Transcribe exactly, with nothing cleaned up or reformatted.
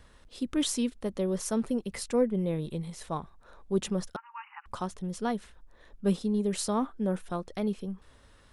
He perceived that there was something extraordinary in his fall, which must otherwise have cost him his life, but he neither saw nor felt anything.